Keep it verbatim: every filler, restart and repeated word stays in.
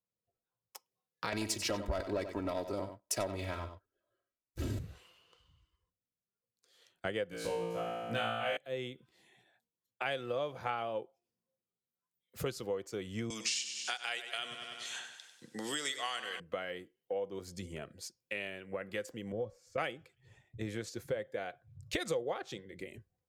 I need to jump like, like Ronaldo. Tell me how. I get this all the time. No, I, I I love how. First of all, it's a huge. I, I I'm really honored by all those D Ms, and what gets me more psyched is just the fact that kids are watching the game.